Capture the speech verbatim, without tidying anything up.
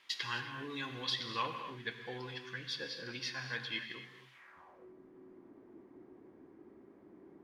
This time William was in love with the Polish princess Elisa Radziwiłł.